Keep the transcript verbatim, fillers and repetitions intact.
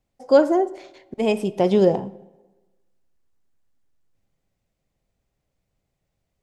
cosas, necesita ayuda.